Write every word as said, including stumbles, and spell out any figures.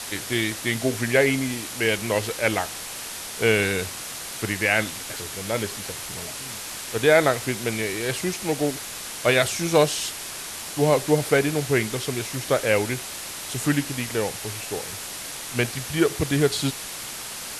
det, det, det er en god film. Jeg er enig med, at den også er lang. Øh, fordi det er, altså, den er næsten tre timer lang. Og det er en lang film, men jeg, jeg synes, den var god. Og jeg synes også, du har, du har fat i nogle pointer, som jeg synes, der er ærgerligt. Selvfølgelig kan de ikke lave om på historien. Men de bliver på det her tidspunkt